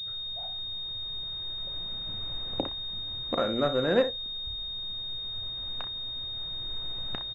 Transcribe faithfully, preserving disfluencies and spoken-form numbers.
Well, nothing in it.